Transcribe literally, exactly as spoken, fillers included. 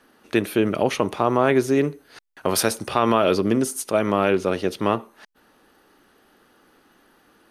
den Film auch schon ein paar Mal gesehen. Aber was heißt ein paar Mal? Also mindestens dreimal, sage ich jetzt mal.